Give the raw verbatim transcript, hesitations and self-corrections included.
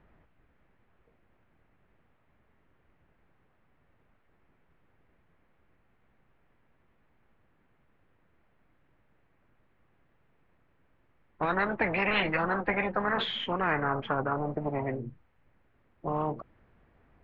अनंतगिरी, अनंतगिरी तो मैंने सुना है नाम, शायद अनंतगिरी।